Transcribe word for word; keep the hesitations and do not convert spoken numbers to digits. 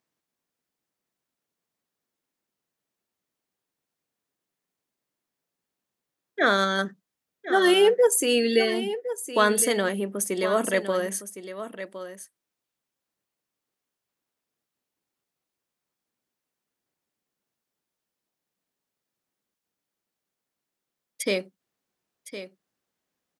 No, no, es no, no es imposible. Juanse, no imposible. es imposible, vos Juanse, re no es podés. imposible, vos re podés. Sí. Sí.